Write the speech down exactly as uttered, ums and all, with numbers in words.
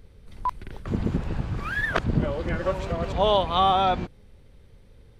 Ja, irgendeine Kopfschnauze. Oh, ähm...